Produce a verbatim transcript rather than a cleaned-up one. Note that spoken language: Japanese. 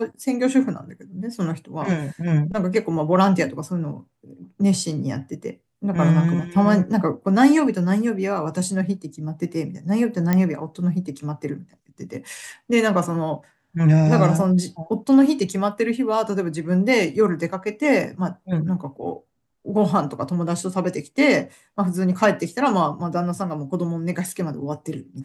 専業主婦なんだけどね、その人は。うんうん。なんか結構まあボランティアとかそういうのを熱心にやってて。だうからなんかまあたまに、ーん。なんかこう何曜日と何曜日は私の日って決まってて、みたいな。何曜日と何曜日は夫の日って決まってるみたいな言ってて。で、なんかその、だからそのじ夫の日って決まってる日は、例えば自分で夜出かけて、まあうん。なんかこう、ご飯とか友達と食べてきて、まあ普通に帰ってきたら、まあまあ旦那さんがもう子供の寝かしつけまで終わってるみたいな。